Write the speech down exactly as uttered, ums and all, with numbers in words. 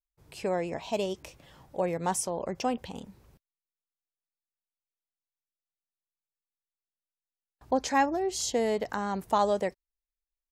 cure your headache or your muscle or joint pain. Well, travelers should um, follow their